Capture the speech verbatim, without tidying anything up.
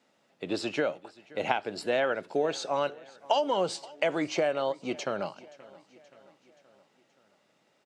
It is a joke. It happens there and, of course, on almost every channel you turn on.